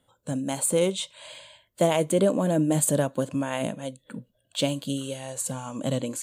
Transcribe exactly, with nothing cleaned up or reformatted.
the message that I didn't want to mess it up with my, my janky ass um, editing